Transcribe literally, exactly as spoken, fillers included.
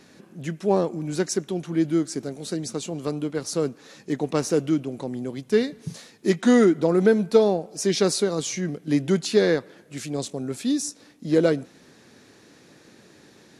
Du point où nous acceptons tous les deux que c'est un conseil d'administration de vingt-deux personnes et qu'on passe à deux, donc en minorité, et que, dans le même temps, ces chasseurs assument les deux tiers du financement de l'office, il y a là une